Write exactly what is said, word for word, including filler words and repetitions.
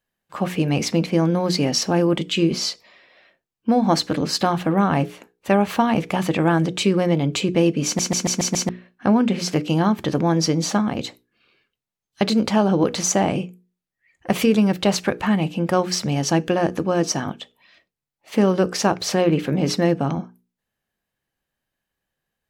Coffee makes me feel nauseous, so I order juice. More hospital staff arrive. There are five gathered around the two women and two babies. I wonder who's looking after the ones inside. I didn't tell her what to say. A feeling of desperate panic engulfs me as I blurt the words out. Phil looks up slowly from his mobile.